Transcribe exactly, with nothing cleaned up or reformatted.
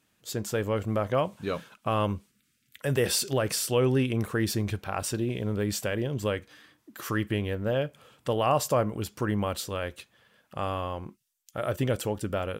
since they've opened back up. Yeah. Um, and they're like slowly increasing capacity in these stadiums, like creeping in there. The last time it was pretty much like, um, I think I talked about it